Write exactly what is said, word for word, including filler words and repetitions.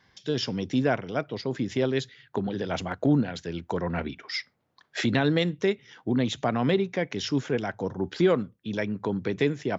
sometida a relatos oficiales como el de las vacunas del coronavirus. Finalmente, una Hispanoamérica que sufre la corrupción y la incompetencia